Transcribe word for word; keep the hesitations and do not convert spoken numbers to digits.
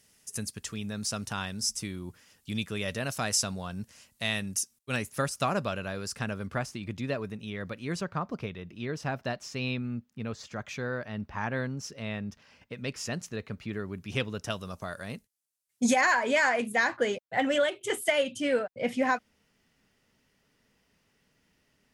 distance between them sometimes to uniquely identify someone. And when I first thought about it, I was kind of impressed that you could do that with an ear, but ears are complicated. Ears have that same, you know, structure and patterns, and it makes sense that a computer would be able to tell them apart, right? Yeah, yeah, exactly. And we like to say too, if you have